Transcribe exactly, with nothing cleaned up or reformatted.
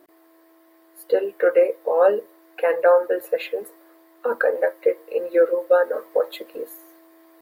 Still today all candomblé sessions are conducted in Yoruba, not Portuguese.